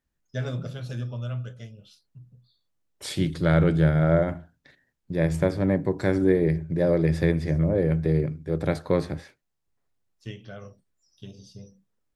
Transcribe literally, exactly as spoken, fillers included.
Ya la educación se dio cuando eran pequeños. Sí, claro, ya, ya estas son épocas de, de adolescencia, ¿no? De, de, de otras cosas. Sí, claro. Sí, sí, sí.